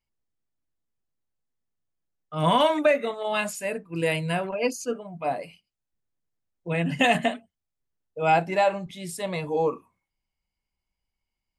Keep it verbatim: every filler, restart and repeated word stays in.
Hombre, ¿cómo va a ser, culeaina hueso, compadre? Bueno, te voy a tirar un chiste mejor.